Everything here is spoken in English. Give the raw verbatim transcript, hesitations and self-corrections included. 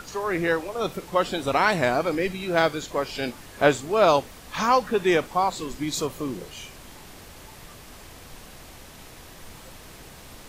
story here, one of the questions that I have, and maybe you have this question as well, how could the apostles be so foolish?